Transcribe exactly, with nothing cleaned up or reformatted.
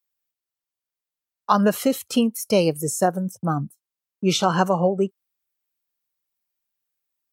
On the fifteenth day of the seventh month you shall have a holy